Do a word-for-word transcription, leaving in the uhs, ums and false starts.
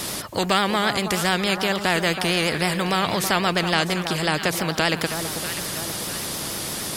Obama इंतजामिया के al Qaeda के रहनुमा ओसामा बिन लादेन की हलाकत से मुताल्लिक़